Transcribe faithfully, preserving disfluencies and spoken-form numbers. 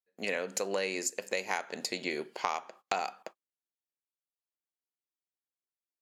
you know, delays, if they happen to you, pop up.